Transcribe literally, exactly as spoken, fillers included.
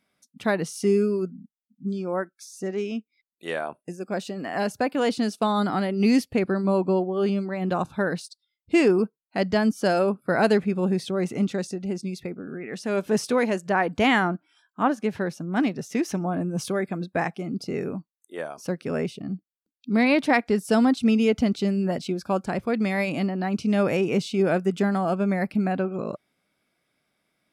try to sue New York City? Yeah. Is the question. Uh, speculation has fallen on a newspaper mogul, William Randolph Hearst, who had done so for other people whose stories interested his newspaper readers. So if a story has died down, I'll just give her some money to sue someone and the story comes back into yeah. circulation. Mary attracted so much media attention that she was called Typhoid Mary in a nineteen oh eight issue of the Journal of American Medical